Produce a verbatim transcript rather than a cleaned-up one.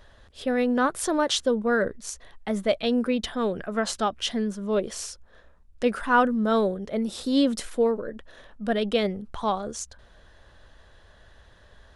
hearing not so much the words as the angry tone of Rostopchin's voice. The crowd moaned and heaved forward, but again paused.